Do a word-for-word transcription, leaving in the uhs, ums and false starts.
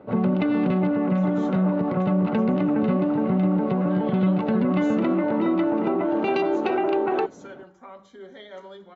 Said impromptu, hey Emily, why